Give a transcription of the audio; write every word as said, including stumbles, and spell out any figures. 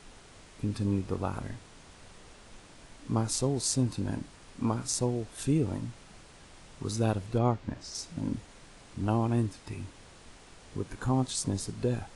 continued the latter. My sole sentiment, my sole feeling, was that of darkness and non-entity, with the consciousness of death.